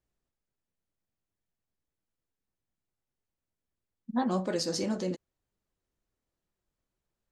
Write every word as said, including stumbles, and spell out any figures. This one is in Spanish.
Ah, no, pero eso sí no tiene.